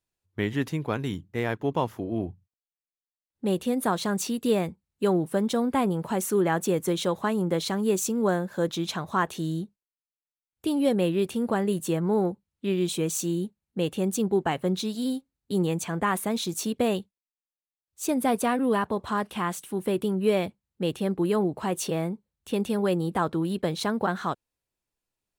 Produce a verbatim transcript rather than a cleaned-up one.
每日听管理 A I 播报服务，每天早上七点，用五分钟带您快速了解最受欢迎的商业新闻和职场话题。订阅每日听管理节目，日日学习，每天进步百分之一，一年强大三十七倍。现在加入 Apple Podcast 付费订阅，每天不用五块钱，天天为你导读一本商管好。